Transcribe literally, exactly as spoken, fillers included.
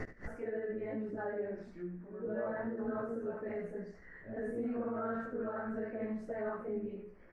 cada dia nos dá erros, perdoa-nos nossas ofensas, assim como nós perdoamos a quem nos tem ofendido.